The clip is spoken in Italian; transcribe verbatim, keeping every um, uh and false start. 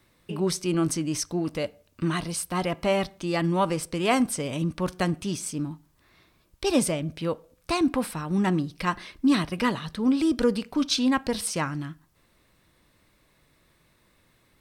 I gusti non si discute, ma restare aperti a nuove esperienze è importantissimo. Per esempio, tempo fa un'amica mi ha regalato un libro di cucina persiana.